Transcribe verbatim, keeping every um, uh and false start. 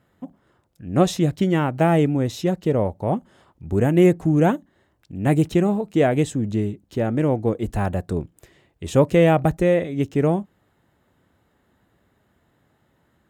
no ciakinya thaa ĩmwe cia kĩroko, mbura nĩ kura na gĩkĩro kĩa gĩcunjĩ kĩa mĩrongo ĩtandatũ. Ĩcoke yambate gĩkĩro